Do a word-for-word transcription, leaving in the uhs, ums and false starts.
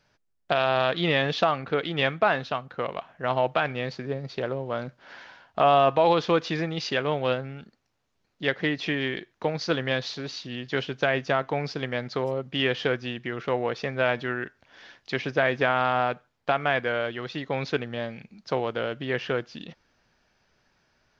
呃，一年上课，一年半上课吧，然后半年时间写论文。呃，包括说，其实你写论文也可以去公司里面实习，就是在一家公司里面做毕业设计。比如说，我现在就是就是在一家丹麦的游戏公司里面做我的毕业设计。